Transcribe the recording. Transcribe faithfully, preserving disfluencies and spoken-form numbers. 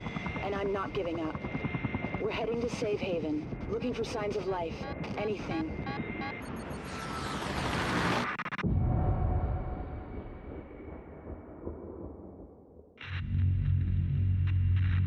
And I'm not giving up. We're heading to Safe Haven, looking for signs of life. Anything.